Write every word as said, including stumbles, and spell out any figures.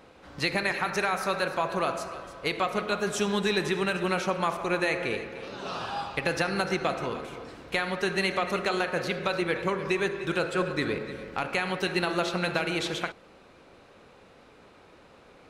যেখানে হাজরা আসওয়াদের পাথর আছে, এই পাথরটাতে চুমু দিলে জীবনের গুনাহ সব মাফ করে দেয় কে? এটা জান্নাতি পাথর। কিয়ামতের দিন এই পাথরকে আল্লাহ একটা জিহ্বা দিবে, ঠোঁট দিবে, দুটা চোখ দিবে, আর কিয়ামতের দিন আল্লাহর সামনে দাঁড়িয়ে এসে